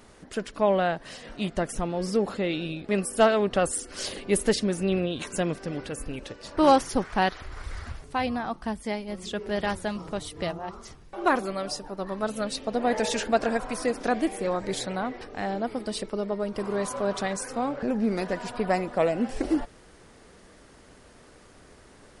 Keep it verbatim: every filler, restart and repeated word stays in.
Przedszkole i tak samo zuchy, i więc cały czas jesteśmy z nimi i chcemy w tym uczestniczyć. Było super. Fajna okazja jest, żeby razem pośpiewać. Bardzo nam się podoba, bardzo nam się podoba i to się już chyba trochę wpisuje w tradycję Ławiszyna. E, na pewno się podoba, bo integruje społeczeństwo. Lubimy takie śpiewanie kolęd.